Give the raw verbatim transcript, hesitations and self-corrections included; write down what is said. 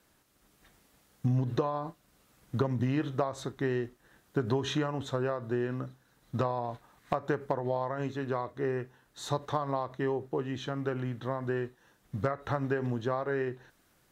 ਮੁੱਦਾ ਗੰਭੀਰ ਦੱਸ ਕੇ ਤੇ ਦੋਸ਼ੀਆਂ ਨੂੰ ਸਜ਼ਾ ਦੇਣ ਦਾ ਅਤੇ ਪਰਿਵਾਰਾਂ ਵਿੱਚ ਜਾ ਕੇ ਸੱਥਾਂ ਲਾ ਕੇ ਓਪੋਜੀਸ਼ਨ ਦੇ ਲੀਡਰਾਂ ਦੇ ਬੈਠਣ ਦੇ ਮੁਜ਼ਾਹਰੇ